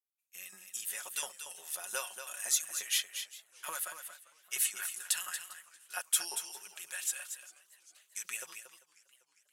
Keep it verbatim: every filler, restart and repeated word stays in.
in Yverdon or Valorbe, as you wish. However, if you have the time, La Tour would be better. You'd be able